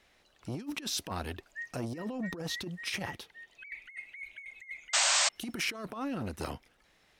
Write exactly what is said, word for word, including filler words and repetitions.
You've just spotted a yellow-breasted chat. Keep a sharp eye on it, though.